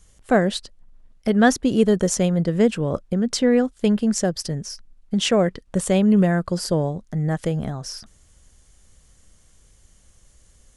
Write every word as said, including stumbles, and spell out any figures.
First, it must be either the same individual, immaterial thinking substance, in short, the same numerical soul and nothing else.